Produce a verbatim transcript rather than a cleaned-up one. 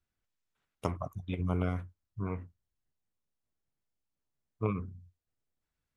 Tempat di mana? Hmm. Hmm.